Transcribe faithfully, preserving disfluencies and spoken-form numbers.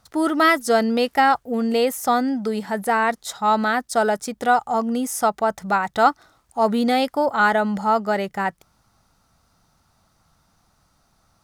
जोधपुरमा जन्मेका उनले सन् दुई हजार छमा चलचित्र अग्निसपथबाट अभिनयको आरम्भ गरेका थिए।